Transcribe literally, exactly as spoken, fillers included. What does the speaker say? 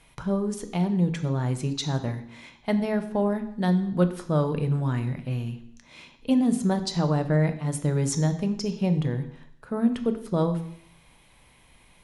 oppose and neutralize each other, and therefore none would flow in wire A. Inasmuch, however, as there is nothing to hinder, current would flow